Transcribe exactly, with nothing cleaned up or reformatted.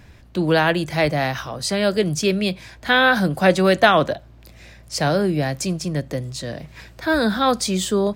杜拉利太太好像要跟你见面，她很快就会到的。小鳄鱼啊，静静的等着。他很好奇说，